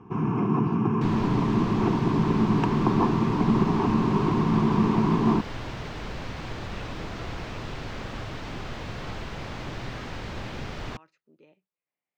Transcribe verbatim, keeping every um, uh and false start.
بوده